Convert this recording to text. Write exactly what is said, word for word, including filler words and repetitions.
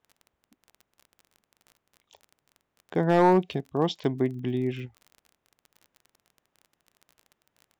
караоке просто быть ближе